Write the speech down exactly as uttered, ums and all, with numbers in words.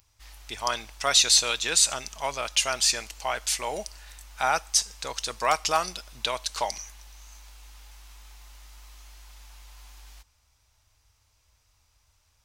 behind pressure surges and other transient pipe flow at d r bratland dot com.